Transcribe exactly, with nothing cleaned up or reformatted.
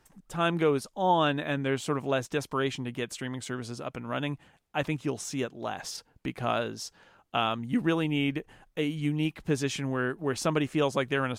time goes on and there's sort of less desperation to get streaming services up and running, I think you'll see it less, because um, you really need a unique position where, where somebody feels like they're in a